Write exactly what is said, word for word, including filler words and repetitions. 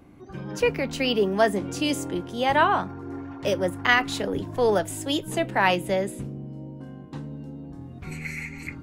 Trick-or-treating wasn't too spooky at all. It was actually full of sweet surprises.